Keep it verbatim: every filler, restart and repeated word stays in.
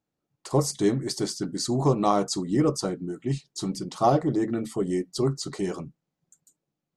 Trotzdem ist es dem Besucher nahezu jederzeit möglich, zum zentral gelegenen Foyer zurückzukehren.